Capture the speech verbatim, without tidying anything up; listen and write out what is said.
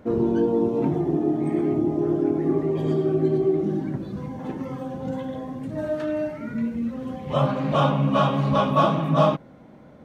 Bum, bum, bum, bum, bum, bum.